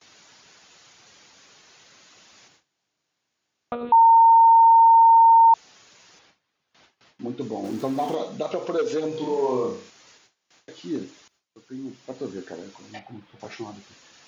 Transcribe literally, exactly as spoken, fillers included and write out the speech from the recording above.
Muito bom. Então dá pra, dá pra, por exemplo... Aqui, eu tenho... Pra tu ver, cara, como eu tô apaixonado aqui.